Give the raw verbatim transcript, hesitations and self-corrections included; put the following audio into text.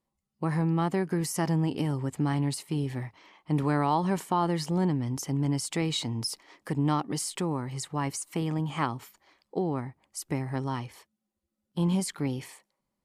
where her mother grew suddenly ill with miner's fever, and where all her father's liniments and ministrations could not restore his wife's failing health or spare her life. In his grief,